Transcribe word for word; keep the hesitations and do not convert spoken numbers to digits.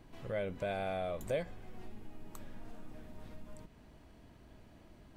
right about there.